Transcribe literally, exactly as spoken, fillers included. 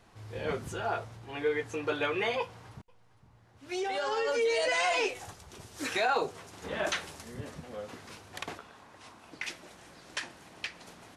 Hey, what's up? Wanna go get some bologna? B O L O G N A! Let's go! Yeah.